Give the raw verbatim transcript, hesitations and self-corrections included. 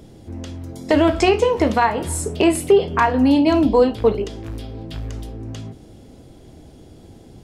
The rotating device is the aluminium bull pulley.